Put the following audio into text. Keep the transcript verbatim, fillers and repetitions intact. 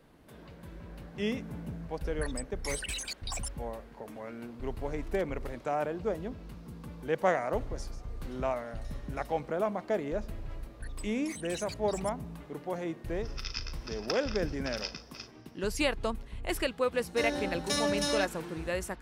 Y posteriormente, pues, por, como el grupo G I T me representaba era el dueño, le pagaron pues, la, la compra de las mascarillas y de esa forma Grupo G I T devuelve el dinero. Lo cierto es que el pueblo espera que en algún momento las autoridades